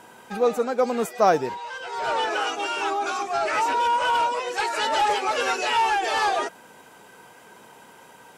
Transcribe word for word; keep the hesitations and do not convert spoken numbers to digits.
Visuals ಅನ್ನ ಗಮನಿಸ್ತಾ ಇದ್ದೀರಿ.